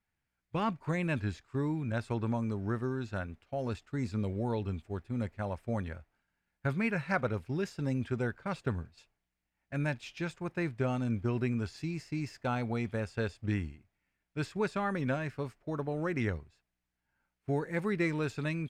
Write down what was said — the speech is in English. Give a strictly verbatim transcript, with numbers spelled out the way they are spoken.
Bob Crane and his crew, nestled among the rivers and tallest trees in the world in Fortuna, California, have made a habit of listening to their customers. And that's just what they've done in building the C C Skywave S S B, the Swiss Army knife of portable radios. For everyday listening